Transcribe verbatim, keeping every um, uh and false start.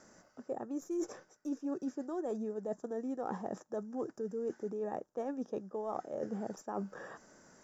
okay I mean since if you if you know that you will definitely not have the mood to do it today right then we can go out and have some